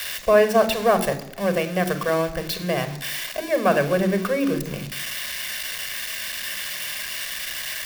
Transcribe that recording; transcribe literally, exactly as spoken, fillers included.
Boys ought to rough it, or they never grow up into men, and your mother would have agreed with me.